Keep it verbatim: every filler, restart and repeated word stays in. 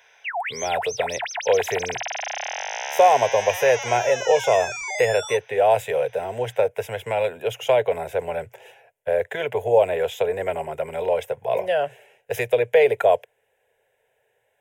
mä totani, oisin saamaton vaan se, että mä en osaa tehdä tiettyjä asioita. Mä muistan, että esimerkiksi mä olin joskus aikoinaan semmoinen äh, kylpyhuone, jossa oli nimenomaan tämmöinen loistevalot. Yeah. Ja sitten oli peilikaappi.